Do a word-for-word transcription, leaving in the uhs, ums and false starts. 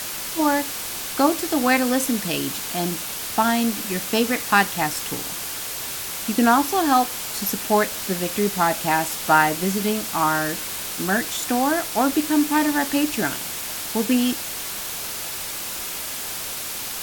Or go to the Where to Listen page and find your favorite podcast tool. You can also help to support the Victory Podcast by visiting our merch store or become part of our Patreon. We'll be